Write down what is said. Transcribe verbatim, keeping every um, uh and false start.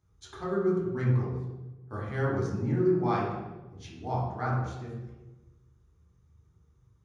was covered with wrinkles, her hair was nearly white, and she walked rather stiffly.